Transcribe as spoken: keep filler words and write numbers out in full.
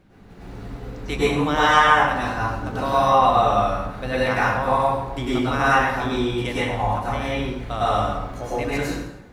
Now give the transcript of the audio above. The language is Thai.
จริงมากนะครับแล้วก็บรรยากาศก็ดีมากมีเทียนหอมทำให้ผมเนี่ยรู้สึก